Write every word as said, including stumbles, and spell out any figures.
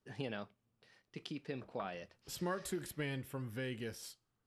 you know, to keep him quiet. Smart to expand from Vegas